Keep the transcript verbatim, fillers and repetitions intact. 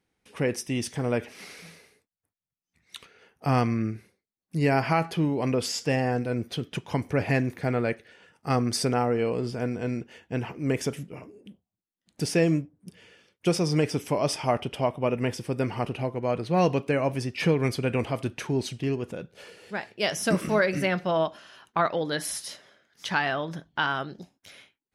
creates these kind of like, um, yeah, hard to understand and to, to comprehend kind of like um, scenarios, and, and, and makes it the same, just as it makes it for us hard to talk about, it makes it for them hard to talk about as well. But they're obviously children, so they don't have the tools to deal with it. Right. Yeah. So, for example, our oldest child, um,